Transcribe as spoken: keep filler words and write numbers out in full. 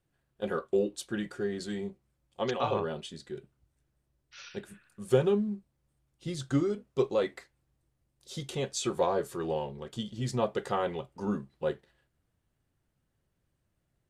And her ult's pretty crazy. I mean, all uh-huh. around, she's good. Like, Venom, he's good, but, like, he can't survive for long. Like, he he's not the kind, like, Groot. Like,